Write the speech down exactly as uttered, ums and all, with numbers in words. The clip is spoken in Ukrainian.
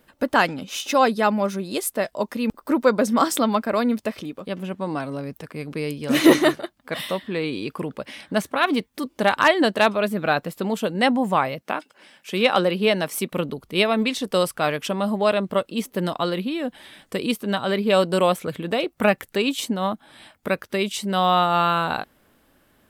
Питання, що я можу їсти, окрім крупи без масла, макаронів та хліба? Я б вже померла від такого, якби я їла картоплю і крупи. Насправді, тут реально треба розібратись, тому що не буває так, що є алергія на всі продукти. Я вам більше того скажу, якщо ми говоримо про істинну алергію, то істинна алергія у дорослих людей практично, практично